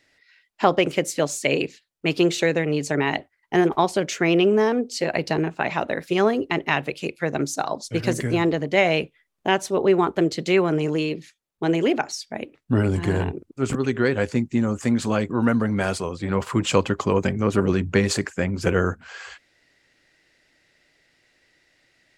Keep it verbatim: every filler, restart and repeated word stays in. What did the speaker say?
helping kids feel safe, making sure their needs are met, and then also training them to identify how they're feeling and advocate for themselves. Because at the end of the day, that's what we want them to do when they leave when they leave us, right? Really good. Um, it was really great. I think, you know, things like remembering Maslow's, you know, food, shelter, clothing, those are really basic things that are